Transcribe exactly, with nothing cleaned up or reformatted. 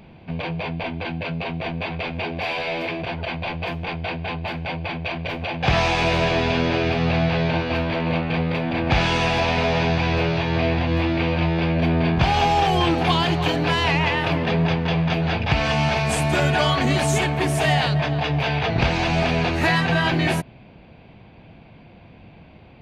Viking man stood on his ship, he said, heaven is